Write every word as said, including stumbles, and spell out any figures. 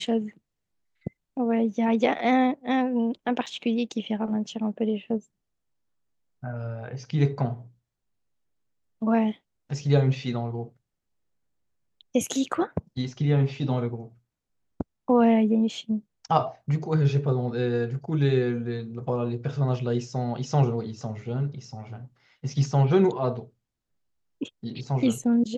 choses. Ouais, il y a, il y a un, un, un particulier qui fait ralentir un peu les choses. Euh, est-ce qu'il est con? Ouais. Est-ce qu'il y a une fille dans le groupe? Est-ce qu'il quoi? Est-ce qu'il y a une fille dans le groupe? Ouais, il y a une fille. Ah, du coup, euh, j'ai pas demandé. euh, Du coup, les, les, voilà, les personnages là, ils sont, ils sont jeunes. Oui, ils sont jeunes. Ils sont jeunes. Est-ce qu'ils sont jeunes ou ados? Ils, ils sont Ils jeunes. sont jeunes.